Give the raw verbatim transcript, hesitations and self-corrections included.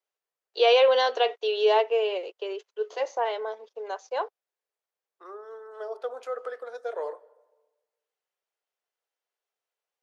¿Y hay alguna otra actividad que, que disfrutes además del gimnasio? Mm, me gusta mucho ver películas de terror.